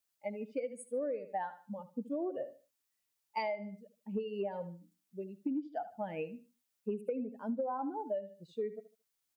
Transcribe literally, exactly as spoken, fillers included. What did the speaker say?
and he shared a story about Michael Jordan. And he, um, when he finished up playing, he's been with Under Armour, the, the shoe